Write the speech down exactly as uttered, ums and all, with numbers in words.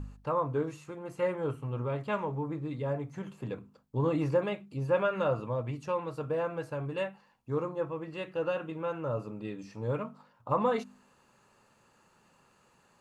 Tamam, dövüş filmi sevmiyorsundur belki ama bu bir yani kült film. Bunu izlemek izlemen lazım abi. Hiç olmasa beğenmesen bile yorum yapabilecek kadar bilmen lazım diye düşünüyorum. Ama